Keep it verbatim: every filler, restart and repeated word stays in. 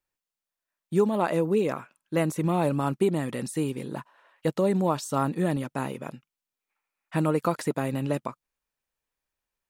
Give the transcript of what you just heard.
Jumala Euia lensi maailmaan pimeyden siivillä ja toi muassaan yön ja päivän. Hän oli kaksipäinen lepakko.